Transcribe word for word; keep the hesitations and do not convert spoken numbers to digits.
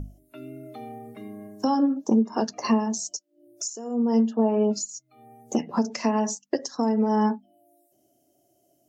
von dem Podcast Soul Mind Waves, der Podcast für Träumer